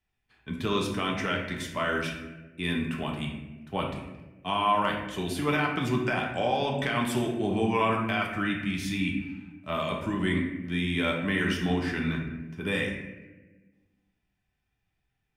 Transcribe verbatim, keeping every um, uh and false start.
until his contract expires in twenty twenty. All right, so we'll see what happens with that. All of council will vote on it after E P C uh, approving the uh, mayor's motion today.